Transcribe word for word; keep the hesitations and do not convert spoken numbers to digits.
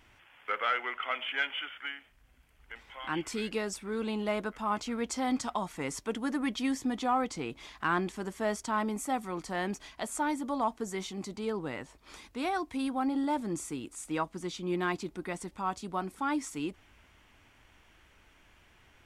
that I will conscientiously Antigua's ruling Labour Party returned to office, but with a reduced majority and, for the first time in several terms, a sizable opposition to deal with. The A L P won eleven seats, the opposition United Progressive Party won five seats,